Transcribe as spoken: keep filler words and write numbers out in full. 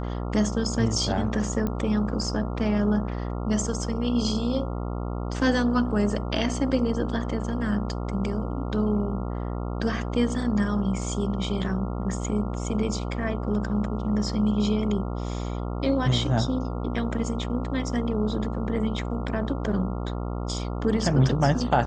gastou sua tinta, Exato. seu tempo, sua tela, gastou sua energia fazendo uma coisa. Essa é a beleza do artesanato, entendeu? Do, do artesanal em si, no geral. Você se dedicar e colocar um pouquinho da sua energia ali. Eu acho Exato. que é um presente muito mais valioso do que um presente comprado pronto. Por isso É que eu tô muito mais dizendo. fácil.